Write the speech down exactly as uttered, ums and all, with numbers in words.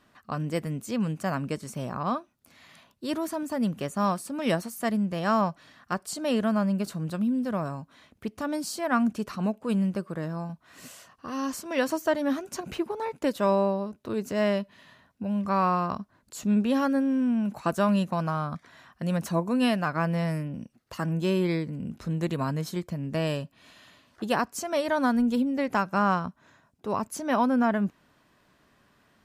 언제든지 문자 남겨주세요. 일오삼사님께서 스물여섯 살인데요. 아침에 일어나는 게 점점 힘들어요. 비타민C랑 디 다 먹고 있는데 그래요. 아, 스물여섯 살이면 한창 피곤할 때죠. 또 이제 뭔가 준비하는 과정이거나 아니면 적응해 나가는 단계인 분들이 많으실 텐데 이게 아침에 일어나는 게 힘들다가 또 아침에 어느 날은